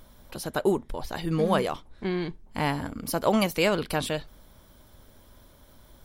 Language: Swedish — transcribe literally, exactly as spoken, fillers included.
att sätta ord på så här, hur mår mm. jag? Mm. Um, så att ångest är väl kanske